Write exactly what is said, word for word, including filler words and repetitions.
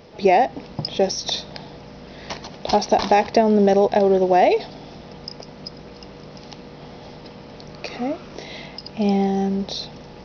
yet. Just toss that back down the middle out of the way. Okay, and